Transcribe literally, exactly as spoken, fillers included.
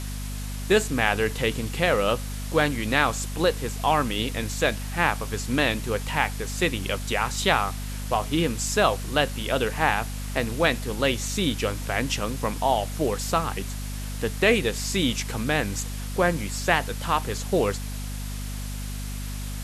This matter taken care of, Guan Yu now split his army and sent half of his men to attack the city of Jiaxia, while he himself led the other half and went to lay siege on Fancheng from all four sides. The day the siege commenced, Guan Yu sat atop his horse